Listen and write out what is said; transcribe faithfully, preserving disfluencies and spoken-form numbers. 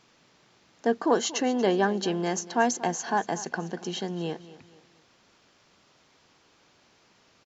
the coach trained the young gymnast twice as hard as the competition neared